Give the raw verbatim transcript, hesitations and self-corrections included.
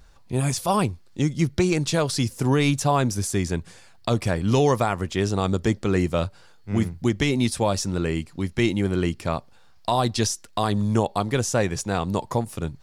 You know, it's fine. You, you've beaten Chelsea three times this season. Okay, law of averages, and I'm a big believer. Mm. We've we've beaten you twice in the league. We've beaten you in the League Cup. I just, I'm not, I'm going to say this now, I'm not confident.